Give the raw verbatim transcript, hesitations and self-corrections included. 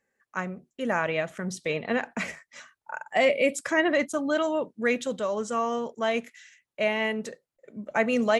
I'm Ilaria from Spain. And I, it's kind of, it's a little Rachel Dolezal like, and I mean, like